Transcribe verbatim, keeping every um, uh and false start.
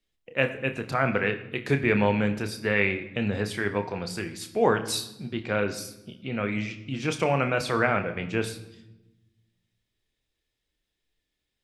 at, at the time, but it, it could be a momentous day in the history of Oklahoma City sports because, you know, you, you just don't want to mess around. I mean, just